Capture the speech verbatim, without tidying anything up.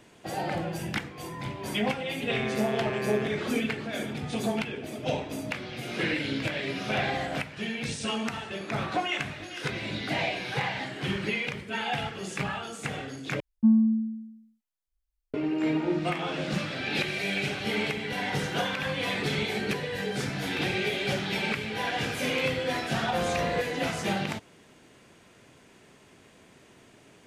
Ni har en egen grej som har ordning på det. Skyll dig själv. Så kommer du. Och skyll dig själv. Du som hade chans. Kom igen! Skyll dig själv. Du lyfter över svansen.